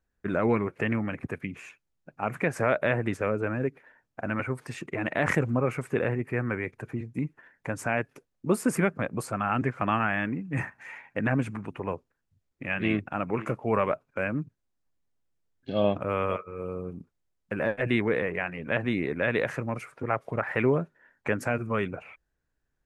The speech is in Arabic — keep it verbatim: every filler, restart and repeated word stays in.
الاول والتاني وما نكتفيش. على فكره سواء اهلي سواء زمالك، انا ما شفتش يعني اخر مره شفت الاهلي فيها ما بيكتفيش دي كان ساعه. بص سيبك من- بص انا عندي قناعه يعني انها مش بالبطولات. يعني امم. انا بقول ككوره بقى فاهم. اه. آه الاهلي وقع، يعني الاهلي الاهلي اخر مره شفته بيلعب كوره حلوه كان ساعه فايلر.